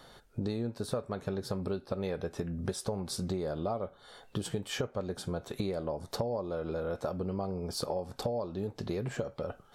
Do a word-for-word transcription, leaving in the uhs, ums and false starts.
Det är ju inte så att man kan liksom bryta ner det till beståndsdelar. Du ska inte köpa liksom ett elavtal eller ett abonnemangsavtal. Det är ju inte det du köper.